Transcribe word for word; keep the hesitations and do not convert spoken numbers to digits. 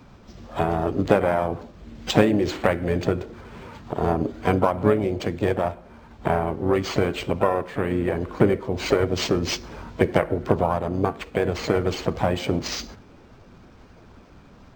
uh, that our team is fragmented, um, and by bringing together our research, laboratory and clinical services, I think that will provide a much better service for patients.